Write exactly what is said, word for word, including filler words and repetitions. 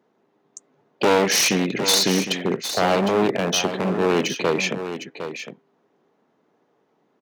There she received her primary and secondary education.